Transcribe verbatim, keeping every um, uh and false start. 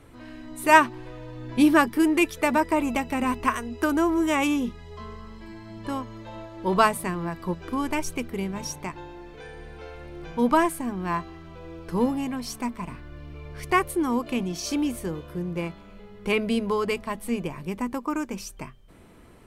さあ今汲んできたばかりだからたんと飲むがいい」とおばあさんはコップを出してくれました。おばあさんは峠の下から二つの桶に清水を汲んで天秤棒で担いであげたところでした。